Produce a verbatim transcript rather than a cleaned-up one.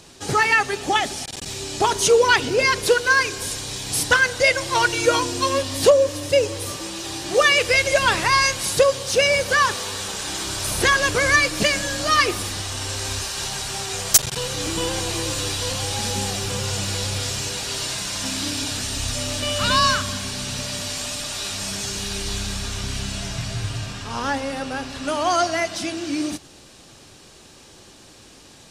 prayer requests. But you are here tonight, standing on your own two feet, waving your hands to Jesus, celebrating life. Ah! I am acknowledging you.